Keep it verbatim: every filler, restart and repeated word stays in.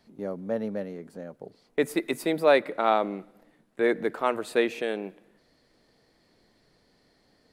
you know, many, many examples. It's, it seems like um, the, the conversation